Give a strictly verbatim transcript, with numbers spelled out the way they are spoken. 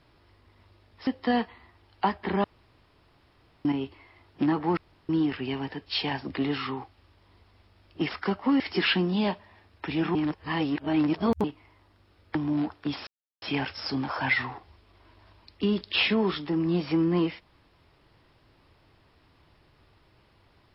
Это отрадный на Божий мир я в этот час гляжу. И с какой в тишине природы ему и сердцу нахожу. И чужды мне земные